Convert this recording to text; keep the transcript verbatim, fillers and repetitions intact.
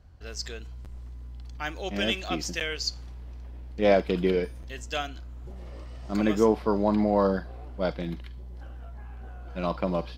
That's good. I'm opening yeah, upstairs. Yeah, okay, do it. It's done. I'm come gonna go for one more weapon, and I'll come up.